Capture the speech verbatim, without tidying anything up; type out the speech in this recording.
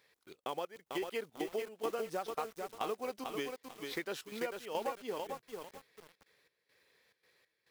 আমাদের কেকের গোপন উপাদান যা ভালো করে তুলবে সেটা শুনলে আপনি অবাকই হবেন।